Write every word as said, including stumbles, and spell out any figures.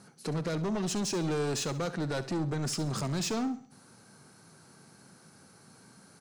זאת אומרת, האלבום הראשון של שב"כ לדעתי הוא בין עשרים וחמש שעה.